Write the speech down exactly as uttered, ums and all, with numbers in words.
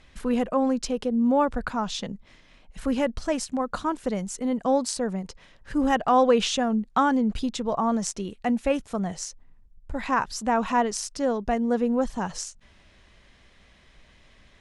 If we had only taken more precaution, if we had placed more confidence in an old servant who had always shown unimpeachable honesty and faithfulness, perhaps thou hadst still been living with us.